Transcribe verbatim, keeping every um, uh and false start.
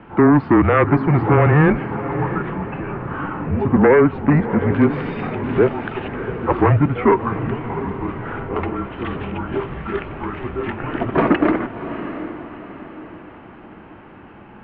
Through, so now this one is going in to the large beast that we just left up under the truck.